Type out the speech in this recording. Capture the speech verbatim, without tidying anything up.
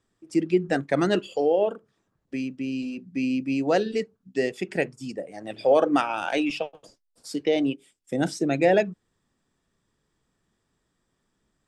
كتير جدا. كمان الحوار بي بي بي بيولد فكرة جديدة، يعني الحوار مع أي شخص تاني في نفس مجالك